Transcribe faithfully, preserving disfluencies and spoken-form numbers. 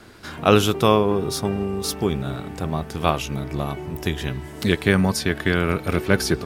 ale że to są spójne tematy ważne dla tych ziem. Jakie emocje, jakie refleksje to